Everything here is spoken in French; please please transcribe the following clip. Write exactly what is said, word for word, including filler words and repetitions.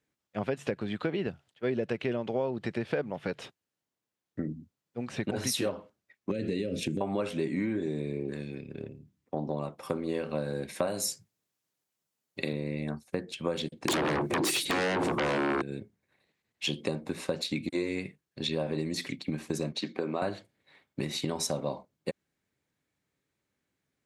Et en fait, c'était à cause du Covid. Tu vois, il attaquait l'endroit où tu étais faible, en fait. Hmm. Donc, c'est compliqué. Bien sûr. Ouais, d'ailleurs, je vois, moi, je l'ai eu euh, pendant la première euh, phase. Et en fait, tu vois, j'étais un peu de fièvre, euh, j'étais un peu fatigué, j'avais les muscles qui me faisaient un petit peu mal, mais sinon, ça va.